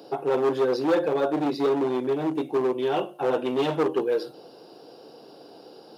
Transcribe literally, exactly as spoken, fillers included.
la burgesia que va dirigir el moviment anticolonial a la Guinea Portuguesa.